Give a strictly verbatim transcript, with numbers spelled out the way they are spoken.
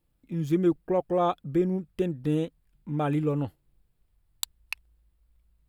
Nzeme klɔ-klɔa benu tɛnndɛɛ mali lɔnɔ.